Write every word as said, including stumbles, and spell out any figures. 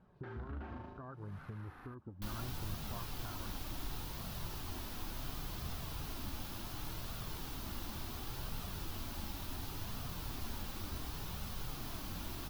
The words are startling from the stroke of nine from the clock tower.